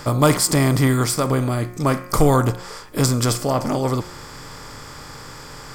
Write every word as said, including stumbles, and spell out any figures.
a mic stand here so that way my mic cord isn't just flopping all over the